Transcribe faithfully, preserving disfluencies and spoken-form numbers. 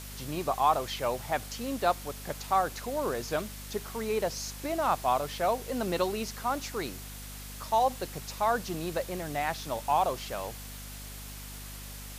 Geneva Auto Show have teamed up with Qatar Tourism to create a spin-off auto show in the Middle East country. Called the Qatar Geneva International Auto Show,